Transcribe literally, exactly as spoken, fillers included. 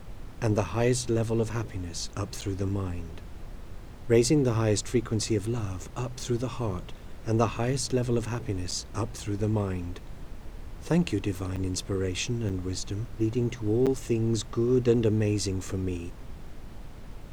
and the highest level of happiness up through the mind, raising the highest frequency of love up through the heart and the highest level of happiness up through the mind. Thank you, divine inspiration and wisdom, leading to all things good and amazing for me.